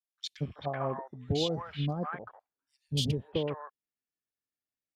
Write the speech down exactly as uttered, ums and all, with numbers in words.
is called Boris Michael in his story.